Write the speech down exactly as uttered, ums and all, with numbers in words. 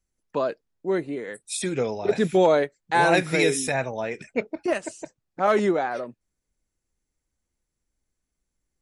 but we're here. Pseudo live. With your boy, Adam Live Crazy. Via satellite. Yes. How are you, Adam?